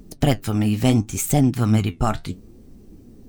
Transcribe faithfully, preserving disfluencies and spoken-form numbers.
Спретваме ивенти, сендваме репорти.